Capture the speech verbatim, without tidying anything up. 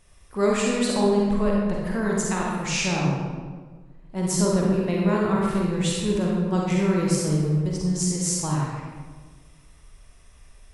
Grocers only put the currants out for show, and so that we may run our fingers through them luxuriously when business is slack.